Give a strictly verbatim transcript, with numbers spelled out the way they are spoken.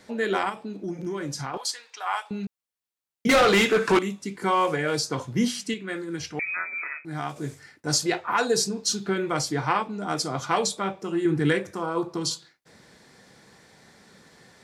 laden und nur ins Haus entladen. Hier, liebe Politiker, wäre es doch wichtig, wenn wir eine Strom haben, dass wir alles nutzen können, was wir haben, also auch Hausbatterie und Elektroautos.